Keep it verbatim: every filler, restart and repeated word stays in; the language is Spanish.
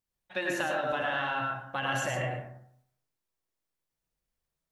pensado para, para hacer?